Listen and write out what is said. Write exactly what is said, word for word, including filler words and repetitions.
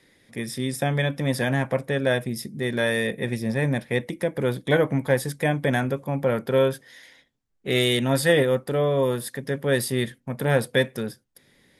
Que sí están bien optimizadas en esa parte de la, efici- de la e- eficiencia energética, pero es- claro, como que a veces quedan penando como para otros, eh, no sé, otros, ¿qué te puedo decir? Otros aspectos.